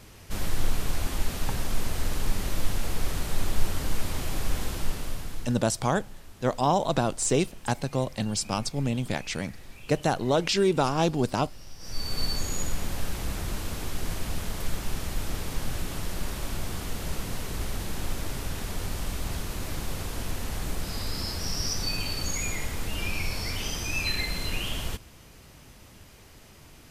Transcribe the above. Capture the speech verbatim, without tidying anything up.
And the best part? They're all about safe, ethical, and responsible manufacturing. Get that luxury vibe without...